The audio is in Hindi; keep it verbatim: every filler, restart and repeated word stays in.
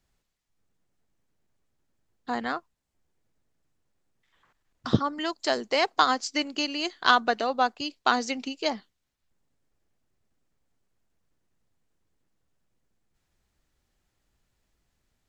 है ना। हम लोग चलते हैं पांच दिन के लिए, आप बताओ बाकी, पांच दिन ठीक है।